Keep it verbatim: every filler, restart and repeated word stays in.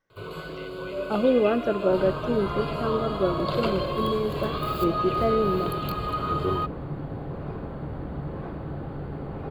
aho urubanza rwagatinze cyangwa rwagakemutse neza leta itari mu makosa